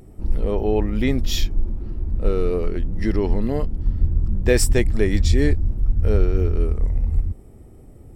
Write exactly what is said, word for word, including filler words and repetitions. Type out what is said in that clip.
o linç e, güruhunu destekleyici e,